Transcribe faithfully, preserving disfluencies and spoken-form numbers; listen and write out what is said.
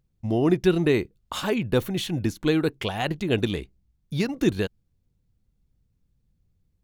മോണിറ്ററിന്റെ high definition ഡിസ്പ്ലേയുടെ clarity കണ്ടില്ലേ, എന്ത് ര